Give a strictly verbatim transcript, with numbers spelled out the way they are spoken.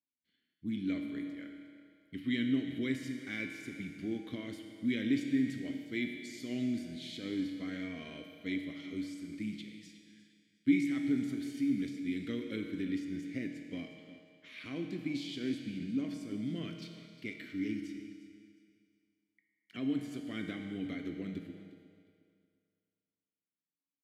We love radio. If we are not voicing ads to be broadcast, we are listening to our favourite songs and shows via our favourite hosts and D Js. These happen so seamlessly and go over the listeners' heads, but how do these shows we love so much get created? I wanted to find out more about the wonderful